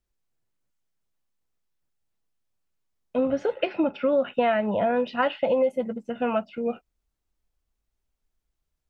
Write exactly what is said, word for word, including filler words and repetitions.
انبساط ايه في مطروح؟ يعني انا مش عارفة ايه الناس اللي بتسافر مطروح.